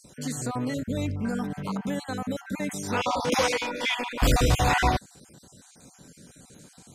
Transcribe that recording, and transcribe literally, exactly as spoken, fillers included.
Just on the brink now, I've been on the brink.